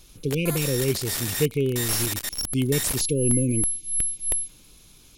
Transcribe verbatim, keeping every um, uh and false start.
A lot about Oasis, and particularly the, the What's the Story morning